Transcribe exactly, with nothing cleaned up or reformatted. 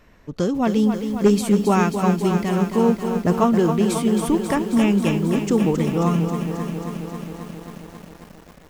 Tới Hoa Liên, đi xuyên qua công viên Caraco là con đường đi xuyên suốt cắt ngang dãy núi Trung Bộ Đài Loan.